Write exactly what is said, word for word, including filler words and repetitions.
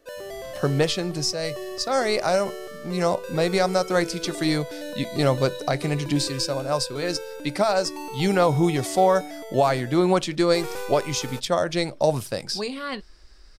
permission to say, sorry, I don't, you know, maybe I'm not the right teacher for you, you, you know, but I can introduce you to someone else who is, because you know who you're for, why you're doing what you're doing, what you should be charging, all the things. We had